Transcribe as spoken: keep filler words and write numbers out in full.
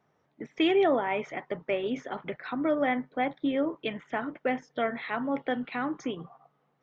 The city lies at the base of the Cumberland Plateau in southwestern Hamilton County.